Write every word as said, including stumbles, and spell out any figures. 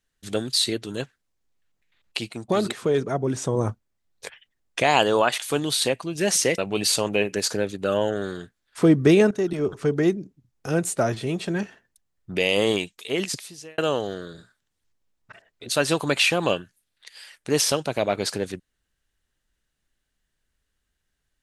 Não muito cedo, né? Que, que, Quando que inclusive, foi a abolição lá? cara, eu acho que foi no século dezessete, a abolição da, da escravidão. Foi bem anterior, foi bem antes da gente, né? Bem, eles que fizeram. Eles faziam, como é que chama? Pressão para acabar com a escravidão.